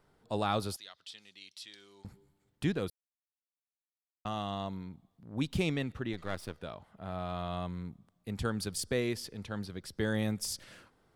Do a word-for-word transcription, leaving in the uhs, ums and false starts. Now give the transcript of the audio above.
allows us the opportunity to do those. Um, we came in pretty aggressive, though, um, in terms of space, in terms of experience.